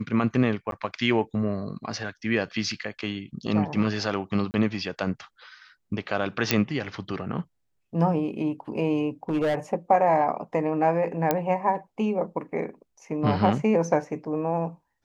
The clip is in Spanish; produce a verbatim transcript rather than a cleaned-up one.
siempre mantener el cuerpo activo, como hacer actividad física, que en Claro. últimas es algo que nos beneficia tanto de cara al presente y al futuro, ¿no? No, y, y cu- y cuidarse para tener una, ve- una vejez activa, porque si no es Ujú, así, o sea, si tú no